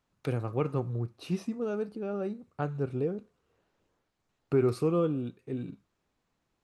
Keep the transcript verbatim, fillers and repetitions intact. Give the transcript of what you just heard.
Pero me acuerdo muchísimo de haber llegado ahí, under level, pero solo el, el,